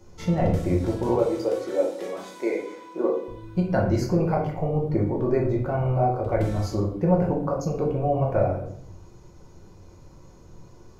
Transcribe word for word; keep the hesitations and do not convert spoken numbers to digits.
しないっていうところが実は違ってまして、要は一旦ディスクに書き込むっていうことで時間がかかります。でまた復活の時もまた